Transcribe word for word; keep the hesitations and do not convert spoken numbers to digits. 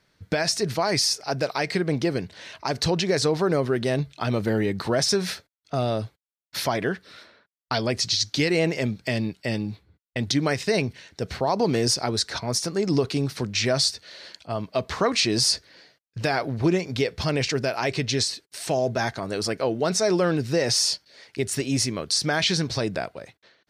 best advice that I could have been given. I've told you guys over and over again, I'm a very aggressive uh, fighter. I like to just get in and, and, and, and do my thing. The problem is I was constantly looking for just um, approaches that wouldn't get punished or that I could just fall back on. It was like, oh, once I learned this, it's the easy mode. Smash isn't played that way.